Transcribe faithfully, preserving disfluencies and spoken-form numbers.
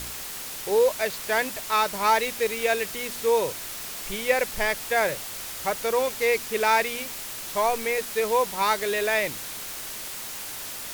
ओ stunt आधारित reality show fear factor, खतरों के खिलाड़ी छओ मे सेहो भाग लेलनि।